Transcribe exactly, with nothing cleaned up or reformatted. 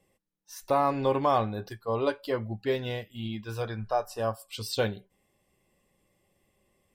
Stan normalny, tylko lekkie ogłupienie i dezorientacja w przestrzeni.